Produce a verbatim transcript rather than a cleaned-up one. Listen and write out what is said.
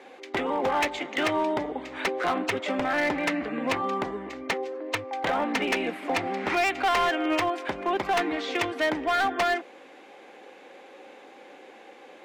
Do what you do, come put your mind in the mood. Don't be a fool, break all the rules, put on your shoes and one one.